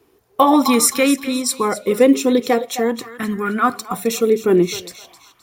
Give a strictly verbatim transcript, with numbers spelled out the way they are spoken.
All the escapees were eventually captured and were not officially punished.